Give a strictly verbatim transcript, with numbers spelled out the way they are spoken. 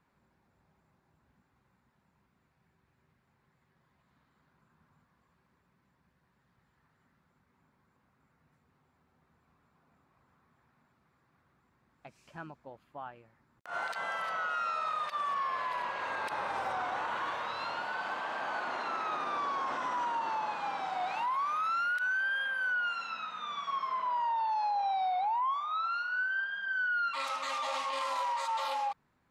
A chemical fire.